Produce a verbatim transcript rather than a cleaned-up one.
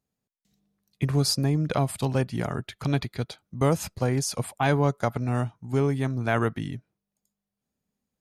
It was named after Ledyard, Connecticut, birthplace of Iowa Governor William Larrabee.